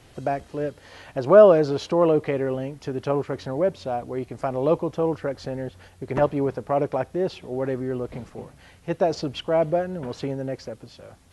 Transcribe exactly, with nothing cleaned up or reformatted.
the backflip, as well as a store locator link to the Total Truck Center website where you can find a local Total Truck Centers who can help you with a product like this or whatever you're looking for. Hit that subscribe button and we'll see you in the next episode.